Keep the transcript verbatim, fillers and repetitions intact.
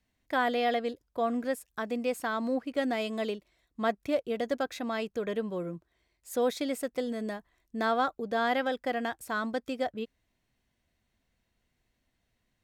ഇക്കാലയളവിൽ കോൺഗ്രസ് അതിന്റെ സാമൂഹിക നയങ്ങളിൽ മദ്ധ്യ ഇടതുപക്ഷമായി തുടരുമ്പോഴും, സോഷ്യലിസത്തിൽ നിന്ന് നവ ഉദാരവൽക്കരണ സാമ്പത്തിക വീക്ഷണത്തിലേക്ക് മാറിക്കൊണ്ടിരിക്കുകയായിരുന്നു.